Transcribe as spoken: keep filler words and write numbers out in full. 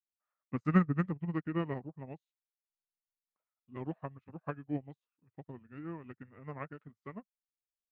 بس اللي اللي أنت بتقوله ده كده لو هنروح لمصر لو هنروح مش هنروح حاجة جوّه مصر الفترة اللي جاية، ولكن أنا معاك آخر السنة